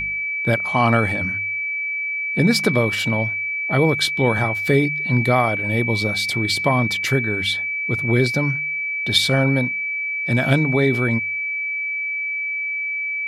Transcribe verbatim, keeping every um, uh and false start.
that honor Him. In this devotional, I will explore how faith in God enables us to respond to triggers with wisdom, discernment, and unwavering